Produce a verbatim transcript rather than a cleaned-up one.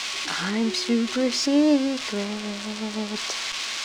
I'm super secret.